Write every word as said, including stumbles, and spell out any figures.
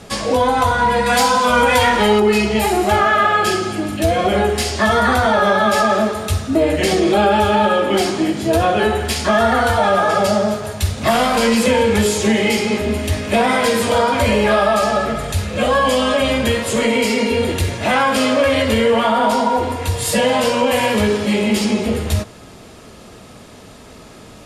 Whatever we can find together, uh-huh. Making love with each other, uh-huh. Always in the stream, that is what we are. No one in between, how do we be wrong? Sail away with me.